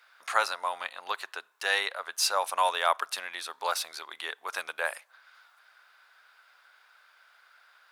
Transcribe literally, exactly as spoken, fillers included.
the present moment and look at the day of itself and all the opportunities or blessings that we get within the day.